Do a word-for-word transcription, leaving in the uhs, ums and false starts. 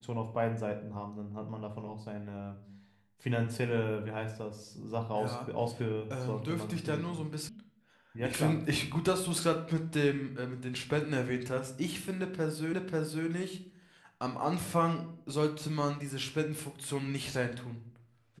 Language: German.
schon auf beiden Seiten haben. Dann hat man davon auch seine finanzielle, wie heißt das, Sache aus, Ja, ähm, ausgesorgt, wenn dürfte man ich da nur so ein bisschen. Ja, Ich klar. finde, ich, gut, dass du es gerade mit dem, äh, mit den Spenden erwähnt hast. Ich finde persönlich, persönlich, am Anfang sollte man diese Spendenfunktion nicht reintun.